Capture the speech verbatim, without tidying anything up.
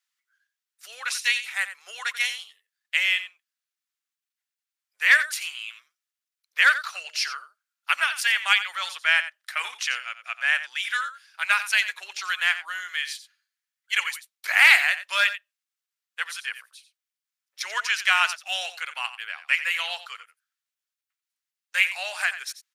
Florida State had more to gain. And their team, their culture, I'm not saying Mike Norvell's a bad coach, a, a bad leader. I'm not saying the culture in that room is, you know, is bad, but there was a difference. Georgia's guys all could have opted out. They they all could have. They all had this